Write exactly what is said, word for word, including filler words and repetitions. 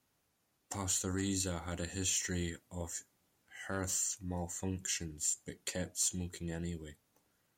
Pastoriza had a history of hearth malfunctions but kept smoking anyway.